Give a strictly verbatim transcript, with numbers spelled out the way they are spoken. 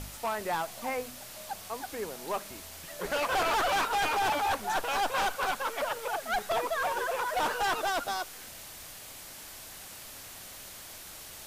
find out, hey, I'm feeling lucky.